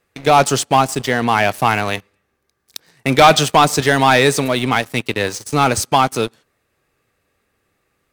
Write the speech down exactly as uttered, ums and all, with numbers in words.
God's response to Jeremiah, finally. And God's response to Jeremiah isn't what you might think it is. It's not a response of